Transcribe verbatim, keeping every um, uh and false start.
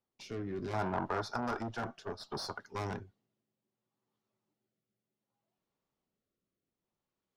show you line numbers and let you jump to a specific line.